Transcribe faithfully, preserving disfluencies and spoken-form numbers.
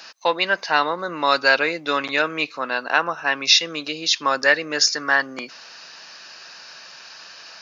خب اینو تمام مادرای دنیا میکنن، اما همیشه میگه هیچ مادری مثل من نیست.